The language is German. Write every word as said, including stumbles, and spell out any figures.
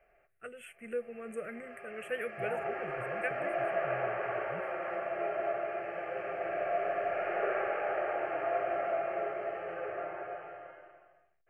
alle Spiele, wo man so angehen kann. Wahrscheinlich auch, weil das auch nicht